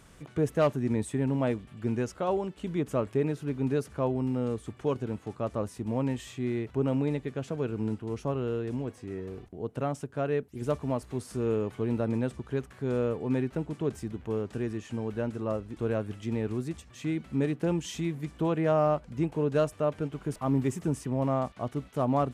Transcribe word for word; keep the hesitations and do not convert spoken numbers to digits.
peste altă dimensiune, nu mai gândesc ca un chibiț al tenisului, gândesc ca un uh, suporter înfocat al Simone și până mâine cred că așa voi rămâne într-o ușoară emoție, o transă care, exact cum a spus uh, Florin Daminescu, cred că o merităm cu toții după treizeci și nouă de ani de la victoria Virginiei Ruzici și merităm și victoria dincolo de asta pentru că am investit în Simona atât amar